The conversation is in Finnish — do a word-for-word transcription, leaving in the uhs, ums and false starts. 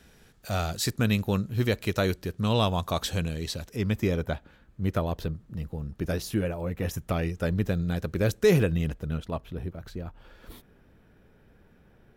Sitten me niin kuin hyviäkin tajuttiin, että me ollaan vaan kaksi hönöisää, että ei me tiedetä, mitä lapsen niin kuin pitäisi syödä oikeasti tai, tai miten näitä pitäisi tehdä niin, että ne olisi lapsille hyväksi. Ja